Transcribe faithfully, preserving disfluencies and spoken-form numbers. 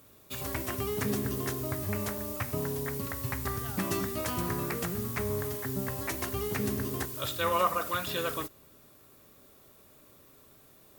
Esteu a la freqüència de